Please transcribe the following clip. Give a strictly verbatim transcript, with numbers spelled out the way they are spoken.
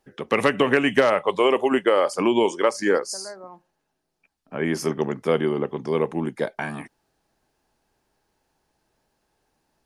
Perfecto, Angélica, Contadora Pública, saludos, gracias. Hasta luego. Ahí está el comentario de la Contadora Pública, Ángel.